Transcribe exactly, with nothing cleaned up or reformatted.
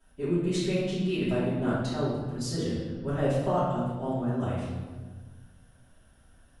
It would be strange indeed if I could not tell with precision what I have thought of all my life.